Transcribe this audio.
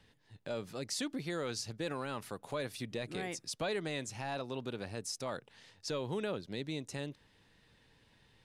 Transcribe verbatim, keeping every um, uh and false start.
of like superheroes have been around for quite a few decades. Right. Spider-Man's had a little bit of a head start. So who knows? Maybe in ten